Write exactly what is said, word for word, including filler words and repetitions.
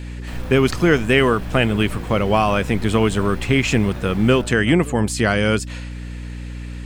It was clear that they were planning to leave for quite a while. I think there's always a rotation with the military uniform C I Os.